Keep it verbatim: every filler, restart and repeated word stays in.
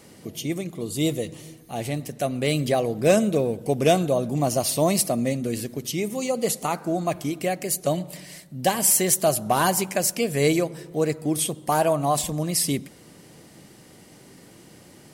Executivo, inclusive a gente também dialogando, cobrando algumas ações também do Executivo, e eu destaco uma aqui, que é a questão das cestas básicas, que veio o recurso para o nosso município.